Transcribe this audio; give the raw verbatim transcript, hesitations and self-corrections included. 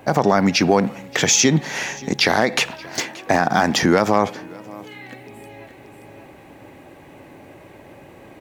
Whatever language you want, Christian, Jack, uh, and whoever